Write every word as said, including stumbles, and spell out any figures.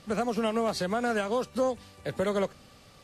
Empezamos una nueva semana de agosto. Espero que los